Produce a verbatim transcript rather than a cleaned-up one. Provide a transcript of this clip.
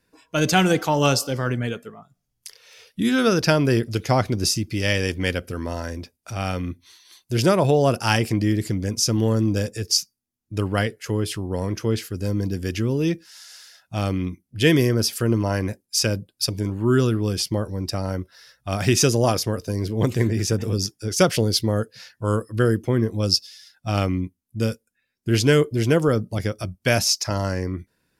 by the time they call us, they've already made up their mind. Usually by the time they, they're talking to the C P A, they've made up their mind. Um, there's not a whole lot I can do to convince someone that it's the right choice or wrong choice for them individually. Um, Jamie Amos, a friend of mine, said something really, really smart one time. Uh, he says a lot of smart things, but one thing that he said that was exceptionally smart or very poignant was um, that there's no, there's never a, like a, a best time